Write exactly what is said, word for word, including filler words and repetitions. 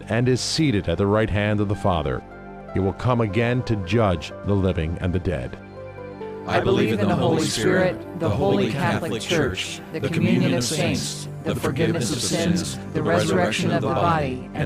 and is seated at the right hand of the Father. He will come again to judge the living and the dead. I believe in the Holy Spirit, the Holy Catholic Church, the communion of saints, the forgiveness of sins, the resurrection of the body, and